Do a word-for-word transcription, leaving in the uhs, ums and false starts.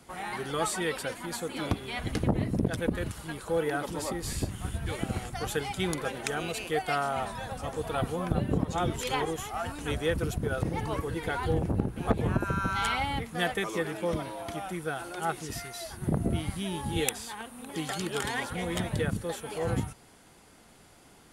δηλώσει εξ αρχής ότι κάθε τέτοιοι χώροι άθλησης προσελκύουν τα παιδιά μας και τα αποτραβούν από άλλους χώρους με ιδιαίτερους πειρασμούς, με πολύ κακό επακόλουθο. Μια τέτοια λοιπόν κοιτίδα άθλησης, πηγή υγείας, πηγή πολιτισμού είναι και αυτός ο χώρος